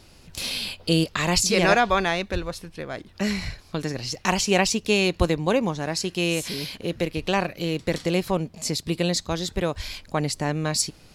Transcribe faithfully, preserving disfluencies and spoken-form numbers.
Eh, ara sí, I enhorabona eh, pel vostre treball. Moltes gràcies. Ara sí, ara sí que podem veure-nos, ara sí que... Sí. Eh, perquè, clar, eh, per telèfon s'expliquen les coses, però quan estem així